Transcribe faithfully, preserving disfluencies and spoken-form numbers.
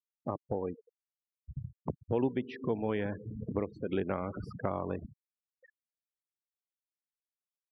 a pojď. Holubičko moje v rozsedlinách skály.